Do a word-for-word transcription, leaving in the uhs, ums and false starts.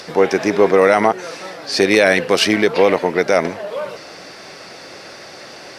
Por este tipo de programa sería imposible poderlos concretar, ¿no?